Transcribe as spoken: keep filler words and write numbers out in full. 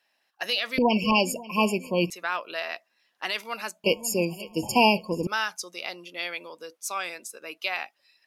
I think everyone has has a creative outlet, and everyone has bits of the tech or the maths or the engineering or the science that they get.